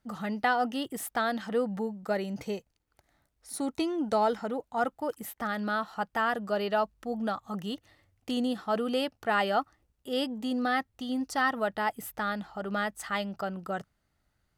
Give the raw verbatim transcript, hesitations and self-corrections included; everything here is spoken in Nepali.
घन्टाअघि स्थानहरू बुक गरिन्थे, सुटिङ दलहरू अर्को स्थानमा हतार गरेर पुग्नअघि तिनीहरूले प्रायः एक दिनमा तिन चारवटा स्थानहरूमा छायाङ्कन गर्थे।